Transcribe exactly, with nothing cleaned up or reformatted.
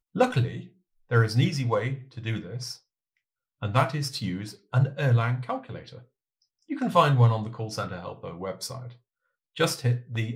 Luckily, there is an easy way to do this, and that is to use an Erlang calculator. You can find one on the Call Center Helper website. Just hit the